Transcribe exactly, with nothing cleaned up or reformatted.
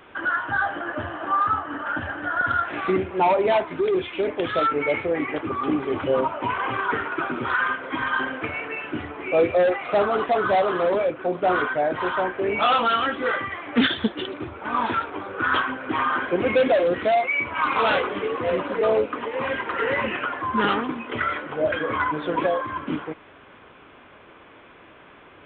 See, now what you have to do is triple something. That's where you get the bruiser, so. Like, or someone comes out of nowhere and pulls down the trash or something. Oh, my arms hurt. Have you done that workout? What? Weeks ago? No. Is that this workout?